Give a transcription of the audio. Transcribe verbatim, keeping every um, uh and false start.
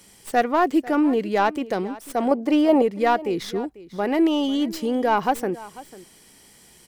सर्वाधिकं निर्यातितं समुद्रीयनिर्यातेषु वननेई झींगाः सन्ति।